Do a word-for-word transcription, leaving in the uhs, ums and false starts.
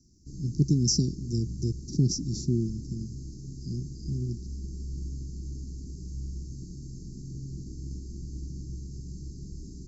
And putting aside the, the trust issue and thing, I, I would